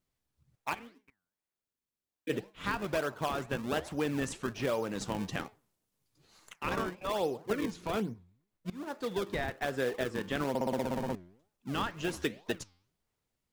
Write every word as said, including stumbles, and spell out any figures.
I could have a better cause than let's win this for Joe in his hometown. I don't know. Winning's fun. You have to look at, as a as a general, not just the, the